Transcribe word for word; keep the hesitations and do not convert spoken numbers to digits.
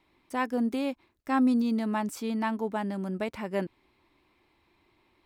जागोन दे गामिनिनो मानसि नांगौबानो मोनबाय थागोन.